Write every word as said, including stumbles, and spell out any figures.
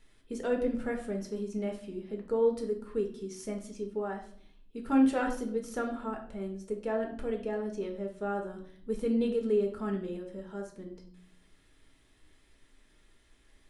His open preference for his nephew had galled to the quick his sensitive wife, who contrasted with some heart-pangs the gallant prodigality of her father with the niggardly economy of her husband.